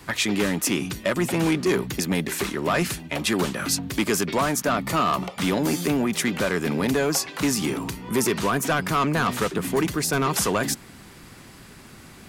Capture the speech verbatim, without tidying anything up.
Action Guarantee. Everything we do is made to fit your life and your windows. Because at Blinds dot com, the only thing we treat better than windows is you. Visit Blinds dot com now for up to forty percent off select